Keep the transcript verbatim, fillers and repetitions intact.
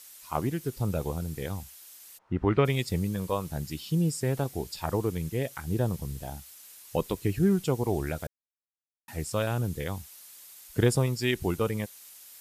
바위를 뜻한다고 하는데요. 이 볼더링이 재밌는 건 단지 힘이 세다고 잘 오르는 게 아니라는 겁니다. 어떻게 효율적으로 올라갈지 잘 써야 하는데요. 그래서인지 볼더링에